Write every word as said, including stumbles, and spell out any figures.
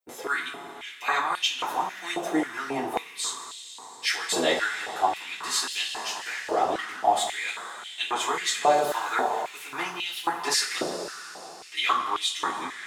three by a margin of one point three million votes. Schwarzenegger had come from a disadvantaged background in Austria and was raised by a father with a mania for discipline. The young boy's dream